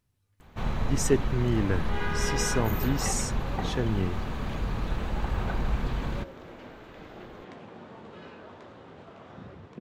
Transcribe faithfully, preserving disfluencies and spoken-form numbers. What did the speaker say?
dix-sept mille six cent dix Chaniers.